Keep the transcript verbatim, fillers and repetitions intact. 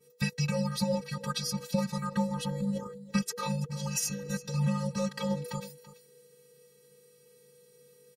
fifty dollars off your purchase of five hundred dollars or more. It's called Listen at Blue Nile dot com for